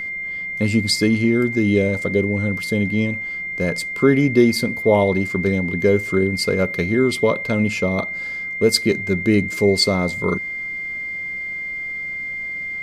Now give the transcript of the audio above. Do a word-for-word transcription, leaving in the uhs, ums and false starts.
As you can see here, the uh, if I go to one hundred percent again, that's pretty decent quality for being able to go through and say, okay, here's what Tony shot. Let's get the big full-size version.